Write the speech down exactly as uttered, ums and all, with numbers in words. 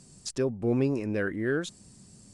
still booming in their ears.